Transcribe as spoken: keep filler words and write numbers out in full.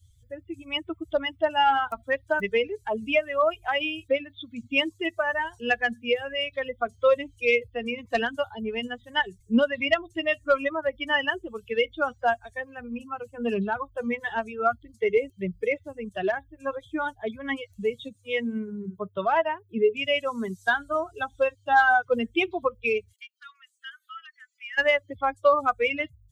El seguimiento justamente a la oferta de pellets. Al día de hoy hay pellets suficiente para la cantidad de calefactores que se han ido instalando a nivel nacional. No debiéramos tener problemas de aquí en adelante, porque de hecho hasta acá en la misma región de los lagos también ha habido alto interés de empresas de instalarse en la región. Hay una de hecho aquí en Puerto Vara y debiera ir aumentando la oferta con el tiempo, porque está aumentando la cantidad de artefactos a pellets